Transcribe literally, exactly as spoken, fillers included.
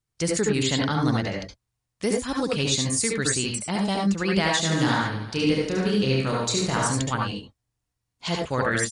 Distribution unlimited. This publication supersedes F M three dash oh nine, dated thirtieth of April two thousand twenty. Headquarters,